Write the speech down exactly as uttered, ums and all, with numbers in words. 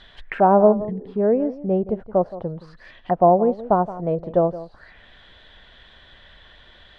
Travel and curious native customs have always fascinated us.